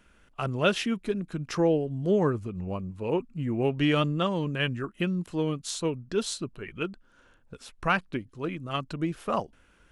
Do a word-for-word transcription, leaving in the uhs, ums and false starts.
Unless you can control more than one vote, you will be unknown and your influence so dissipated as practically not to be felt.